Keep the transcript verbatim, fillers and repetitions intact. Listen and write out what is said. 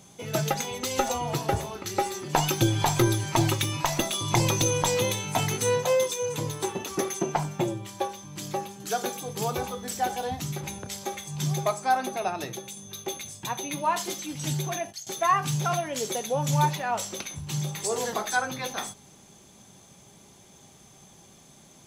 जब इसको धो ले तो फिर क्या करें? पक्का रंग चढ़ा ले. After you wash it, you should put a fast color in it that won't wash out. और वो पक्का रंग कैसा?